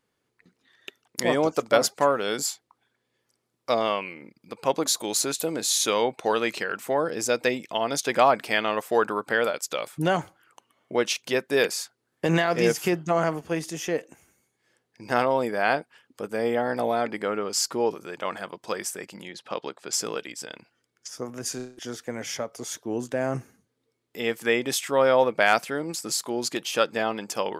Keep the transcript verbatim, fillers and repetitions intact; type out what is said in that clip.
You know what the best part is? Um, the public school system is so poorly cared for is that they, honest to God, cannot afford to repair that stuff. No. Which, get this. And now these if, kids don't have a place to shit. Not only that, but they aren't allowed to go to a school that they don't have a place they can use public facilities in. So this is just going to shut the schools down? If they destroy all the bathrooms, the schools get shut down until